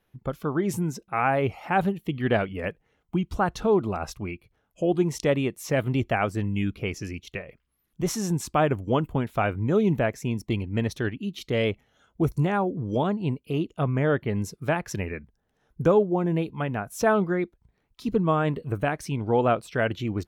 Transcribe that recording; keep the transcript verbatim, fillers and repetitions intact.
but for reasons I haven't figured out yet, we plateaued last week, holding steady at seventy thousand new cases each day. This is in spite of one point five million vaccines being administered each day, with now one in eight Americans vaccinated. Though one in eight might not sound great, keep in mind the vaccine rollout strategy was